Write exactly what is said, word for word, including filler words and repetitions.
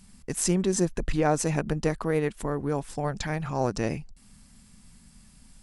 It seemed as if the piazza had been decorated for a real Florentine holiday.